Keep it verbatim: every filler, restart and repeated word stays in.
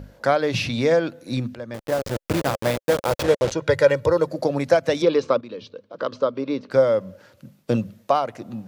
cale și El implementează prin amendă acele măsuri pe care împreună cu comunitatea El le stabilește. Dacă am stabilit că în parc,